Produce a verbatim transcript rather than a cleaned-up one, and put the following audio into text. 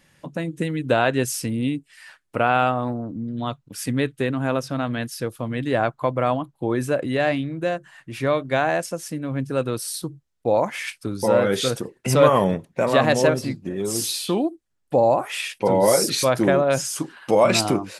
Falta intimidade assim para uma se meter no relacionamento seu familiar, cobrar uma coisa e ainda jogar essa assim no ventilador. Supostos? A pessoa Posto. só Irmão, pelo já recebe amor de assim, Deus. supostos? Com Posto, aquela. suposto. Não.